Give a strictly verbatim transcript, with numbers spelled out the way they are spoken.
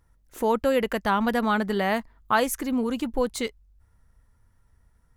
Photo எடுக்க தாமதமானதுல ice cream உருகி போச்சு.